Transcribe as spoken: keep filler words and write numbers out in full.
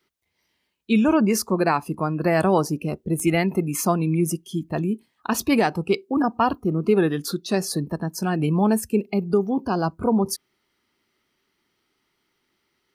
Il loro discografico Andrea Rosi, che è presidente di Sony Music Italy, ha spiegato che una parte notevole del successo internazionale dei Måneskin è dovuta alla promozione